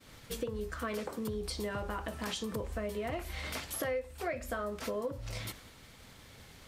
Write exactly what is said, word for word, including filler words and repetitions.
Everything you kind of need to know about a fashion portfolio. So for example,